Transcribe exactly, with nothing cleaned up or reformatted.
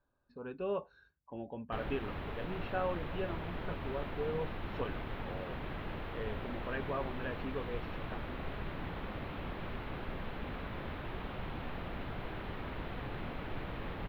sobre todo como compartirlos, porque a mí ya hoy en día no me gusta jugar juegos solo, o, eh, como por ahí jugaba cuando era chico, que es yo también.